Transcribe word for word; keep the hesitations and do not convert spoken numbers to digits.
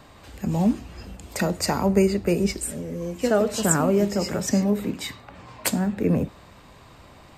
tá bom? Tchau, tchau, beijo, beijos. Tchau, tchau, e até o próximo vídeo. Ah, Pimenta.